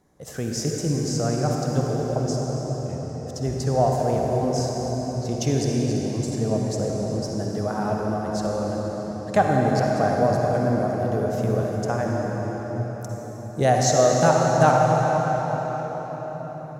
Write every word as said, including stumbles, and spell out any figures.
three sittings, so you have to double up on some. You have to do two or three at once. So you choose the easy ones to do obviously at once and then do a hard one on its own. I can't remember exactly how it was, but I remember having to do a few at a time. Yeah, so that that